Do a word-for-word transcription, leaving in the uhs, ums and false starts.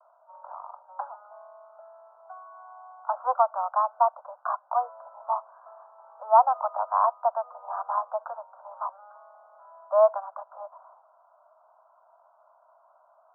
お仕事を頑張っててかっこいい君も、嫌なことがあった時に甘えてくる君も、デートの時